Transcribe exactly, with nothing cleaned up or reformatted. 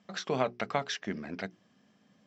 kaksituhattakaksikymmentä